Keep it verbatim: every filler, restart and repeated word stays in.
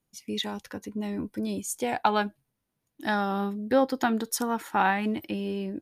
zvířátka, teď nevím úplně jistě, ale uh, bylo to tam docela fajn i